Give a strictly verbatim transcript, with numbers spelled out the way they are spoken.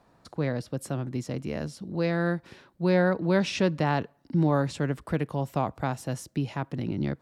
squares with some of these ideas? Where, where, where should that more sort of critical thought process be happening in your